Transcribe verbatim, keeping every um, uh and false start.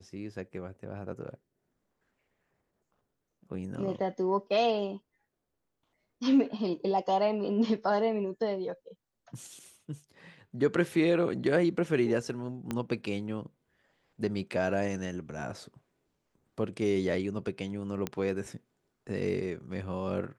Sí, o sea, ¿qué más te vas a tatuar? Uy, Me no. tatuó que el- la cara de mi, del padre de Minuto de Dios. Que Yo prefiero, yo ahí preferiría hacerme un- uno pequeño de mi cara en el brazo, porque ya ahí uno pequeño uno lo puede eh, mejor